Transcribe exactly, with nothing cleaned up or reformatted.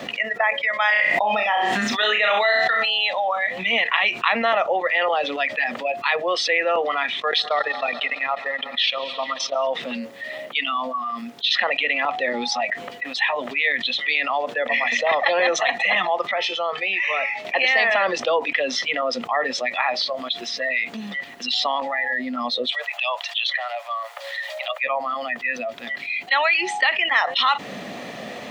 in the back of your mind, oh my God, is this really going to work for me? Or man, I, I'm not an overanalyzer like that, but I will say though, when I first started like getting out there and doing shows by myself and, you know, um, just kind of getting out there, it was like, it was hella weird just being all up there by myself. You know, it was like, damn, all the pressure's on me. But at yeah. the same time, it's dope because, you know, as an artist, like I have so much to say mm-hmm. as a songwriter, you know, so it's really dope to just kind of, um, you know, get all my own ideas out there. Now, were you stuck in that pop